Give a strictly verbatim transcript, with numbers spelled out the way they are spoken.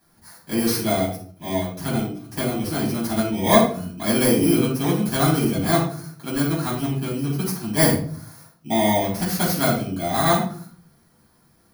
에이에스가 어, 태어난, 태어난 것이 아니지만 자란 곳, 뭐 엘에이 이런 경우 좀 대란적이잖아요. 그런 데는 감정 표현이 좀 솔직한데 뭐 텍사스라든가